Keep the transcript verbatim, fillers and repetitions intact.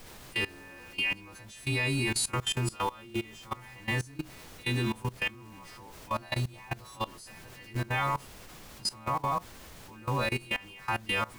يعني ما كانش فيه اي انستراكشنز او اي شرح نازل ايه اللي المفروض تعمله من المشروع ولا اي حاجه خالص. احنا ابتدينا نعرف في سنه رابعه واللي هو ايه يعني حد يعرف